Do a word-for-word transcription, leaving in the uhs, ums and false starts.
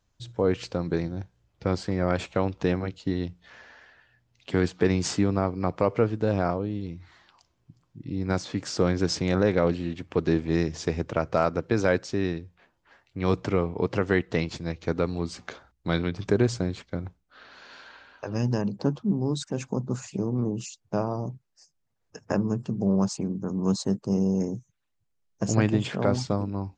esporte também, né? Então, assim, eu acho que é um tema que, que eu experiencio na, na própria vida real e, e nas ficções, assim, é legal de, de poder ver ser retratado, apesar de ser em outra, outra vertente, né? Que é da música. Mas muito interessante, cara. É verdade, tanto músicas quanto filmes, tá? É muito bom, assim, pra você ter essa Uma questão. identificação, não.